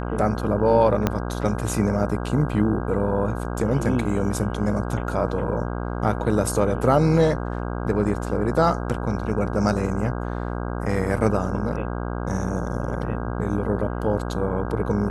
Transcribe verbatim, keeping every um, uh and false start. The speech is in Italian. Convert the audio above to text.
tanto lavoro, hanno fatto tante cinematiche in più, però effettivamente anche io mi sento meno attaccato a quella storia, tranne, devo dirti la verità, per quanto riguarda Malenia e Radahn, eh, il loro rapporto pure con